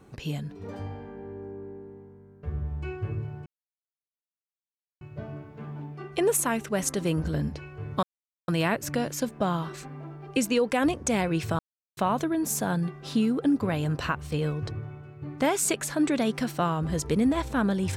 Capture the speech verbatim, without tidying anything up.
เพียรIn the southwest of England, on the outskirts of Bath, is the organic dairy farm of father and son Hugh and Graham Patfield. Their six hundred acre farm has been in their family for